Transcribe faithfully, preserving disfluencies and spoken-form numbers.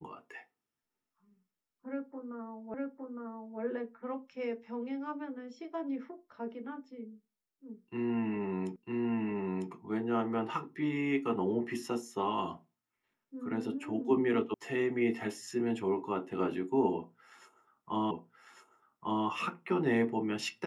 것 같아. 그랬구나, 그랬구나. 원래 그렇게 병행하면은 시간이 훅 가긴 하지. 응. 음, 음, 왜냐하면 학비가 너무 비쌌어. 그래서 음, 조금이라도 템이 됐으면 좋을 것 같아가지고, 어, 어, 학교 내에 보면 식당